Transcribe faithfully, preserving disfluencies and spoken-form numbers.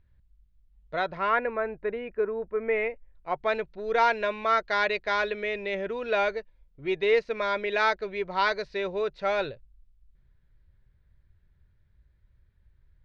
प्रधानमन्त्रीक रूपमे अपन पूरा नम्मा कार्यकालमे नेहरू लग विदेश मामिलाक विभाग सेहो छल।